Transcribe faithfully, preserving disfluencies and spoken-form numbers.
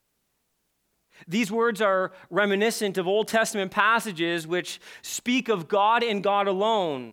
These words are reminiscent of Old Testament passages which speak of God and God alone.